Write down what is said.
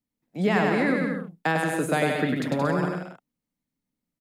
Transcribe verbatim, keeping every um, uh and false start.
yeah, we're, as a society, pretty torn